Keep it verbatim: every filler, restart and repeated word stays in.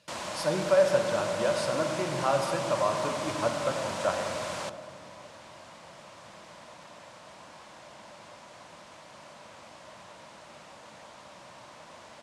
صحیفہ سجادیہ سند کے لحاظ سے تواتر کی حد تک پہنچا ہے۔